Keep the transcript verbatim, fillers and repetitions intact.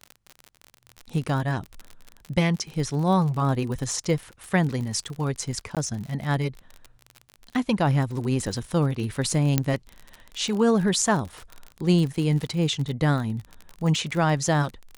He got up, bent his long body with a stiff friendliness towards his cousin, and added, "I think I have Louisa's authority for saying that she will herself leave the invitation to dine when she drives out